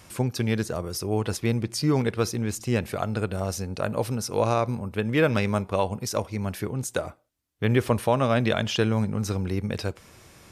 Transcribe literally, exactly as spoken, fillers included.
funktioniert es aber so, dass wir in Beziehungen etwas investieren, für andere da sind, ein offenes Ohr haben und wenn wir dann mal jemanden brauchen, ist auch jemand für uns da. Wenn wir von vornherein die Einstellung in unserem Leben etablieren,